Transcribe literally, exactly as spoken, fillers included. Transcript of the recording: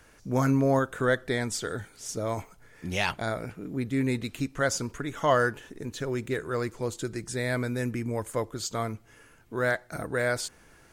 one more correct answer. So yeah, uh, we do need to keep pressing pretty hard until we get really close to the exam and then be more focused on R A S.